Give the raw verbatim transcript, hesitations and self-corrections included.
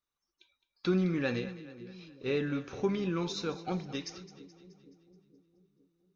Tony Mullane est le premier lanceur ambidextre.